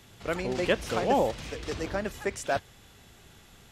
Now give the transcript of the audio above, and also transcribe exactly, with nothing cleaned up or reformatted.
But I mean, oh, they, kind the of, they, they kind of fixed that.